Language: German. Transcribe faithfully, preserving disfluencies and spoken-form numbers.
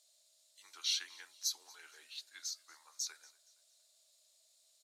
In der Schengen-Zone reicht es, wenn man seinen